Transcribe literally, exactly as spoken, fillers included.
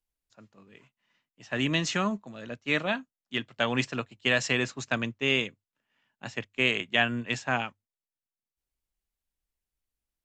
tanto de esa dimensión como de la Tierra, y el protagonista lo que quiere hacer es justamente hacer que ya n- esa